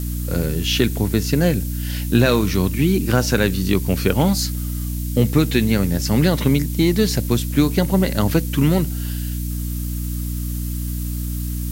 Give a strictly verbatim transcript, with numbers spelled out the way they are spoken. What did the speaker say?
euh, chez le professionnel. Là, aujourd'hui, grâce à la visioconférence, on peut tenir une assemblée entre midi et deux, ça pose plus aucun problème. Et en fait, tout le monde